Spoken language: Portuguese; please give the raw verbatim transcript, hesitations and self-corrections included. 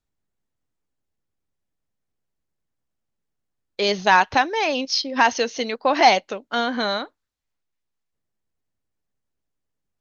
Exatamente, raciocínio correto. Aham.